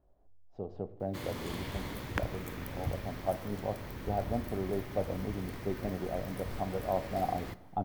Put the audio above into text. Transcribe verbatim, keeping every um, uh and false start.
So, so friends, that will be something that will be more what I'm talking about. You have went through race, but I made a mistake anyway. I ended up somewhere else now. I, I'm